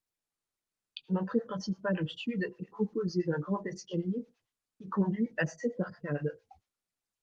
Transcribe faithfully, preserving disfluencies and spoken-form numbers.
L'entrée principale au sud est composée d'un grand escalier qui conduit à sept arcades.